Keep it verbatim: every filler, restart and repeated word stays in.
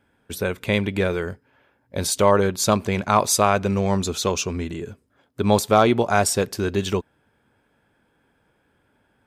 that have came together and started something outside the norms of social media. The most valuable asset to the digital